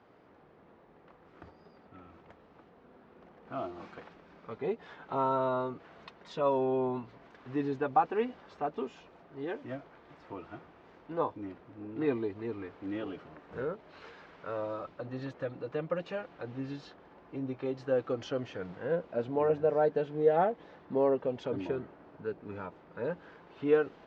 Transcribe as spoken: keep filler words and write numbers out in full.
Hmm. Oh, okay. Okay. Um, so this is the battery status here. Yeah, it's full, huh? No, ne nearly, nearly. Nearly full. Yeah. Uh, and this is tem the temperature, and this is indicates the consumption. Eh? As more yes. as the right as we are, more consumption more. that we have. Eh? Here